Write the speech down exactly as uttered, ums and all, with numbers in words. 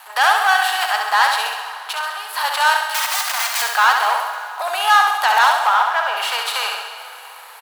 દર વર્ષે અંદાજે ચાલીસ હજાર ક્યુસેક શ્રાદ્ધ કાદવ ઉમિયામ તળાવમાં પ્રવેશે છે.